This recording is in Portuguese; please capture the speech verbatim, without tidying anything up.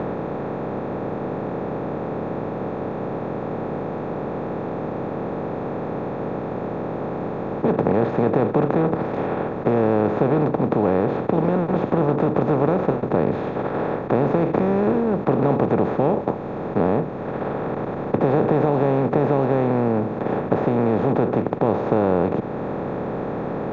Eu também acho que sim, até porque, eh, sabendo como tu és, pelo menos perseverança tens. Tens é que não perder o foco, não é? Tens, tens alguém, tens alguém assim junto a ti que possa